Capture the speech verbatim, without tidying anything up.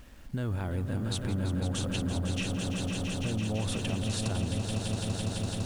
No, Harry, there must be no more such knowledge, no more such understanding.